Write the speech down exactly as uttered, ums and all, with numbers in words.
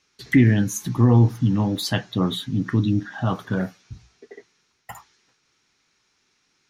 Experienced growth in all sectors, including healthcare.